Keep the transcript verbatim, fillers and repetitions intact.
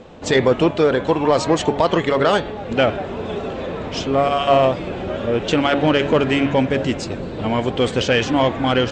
Ți-ai bătut recordul la smulți cu patru kilograme? Da. Și la uh, cel mai bun record din competiție. Am avut o sută șaizeci și nouă, acum am reușit